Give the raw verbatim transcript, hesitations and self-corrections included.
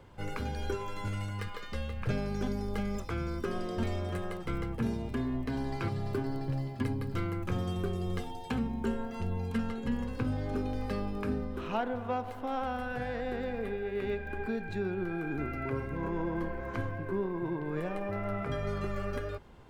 हर वफा एक जुर्म हो गोया।